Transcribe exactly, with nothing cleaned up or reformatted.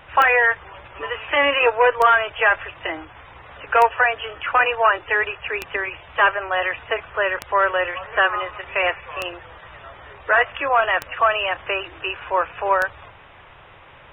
fire in the vicinity of Woodlawn and Jefferson. To go for engine twenty-one, thirty-three, thirty-seven, ladder six, ladder four, ladder seven is the fast team. Rescue one F twenty, F eight, B forty-four.